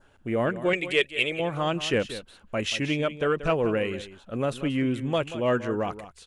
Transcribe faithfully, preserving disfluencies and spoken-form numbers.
We aren't going to get any more Han ships by shooting up their repeller rays unless we use much larger rockets.